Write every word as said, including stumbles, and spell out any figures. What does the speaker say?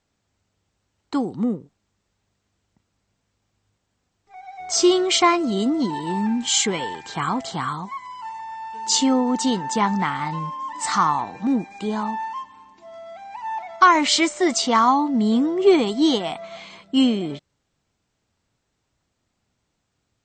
杜牧。青山隐隐水迢迢，秋尽江南草木凋。二十四桥明月夜，与